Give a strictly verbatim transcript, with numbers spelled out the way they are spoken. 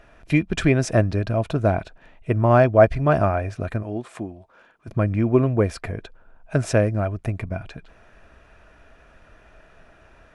Feud between us ended, after that, in my wiping my eyes like an old fool with my new woolen waistcoat and saying I would think about it.